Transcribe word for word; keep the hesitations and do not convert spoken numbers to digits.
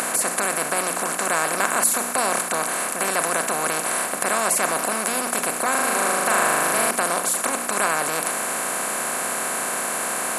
settore dei beni culturali, ma a supporto dei lavoratori. Però siamo convinti che quando diventano strutturali